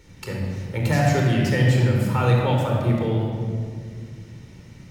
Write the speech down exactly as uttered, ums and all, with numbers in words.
Okay. And capture the attention of highly qualified people